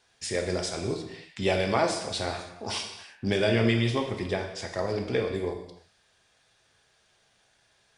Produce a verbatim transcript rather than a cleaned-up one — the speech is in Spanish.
necesidad de la salud y además, o sea, me daño a mí mismo porque ya se acaba el empleo. Digo,